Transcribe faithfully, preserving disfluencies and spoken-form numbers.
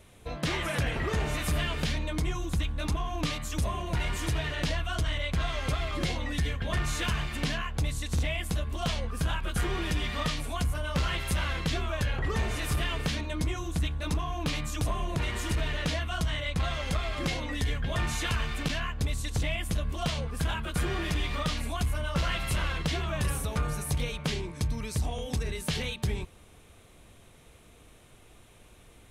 You better lose yourself in the music the moment you own it. You better never let it go. You only get one shot, do not miss your chance to blow. This opportunity comes once in a lifetime. You better lose yourself in the music the moment you own it. You better never let it go. You only get one shot, do not miss your chance to blow. This opportunity comes once in a lifetime. You better. The soul's escaping through this hole that is gaping.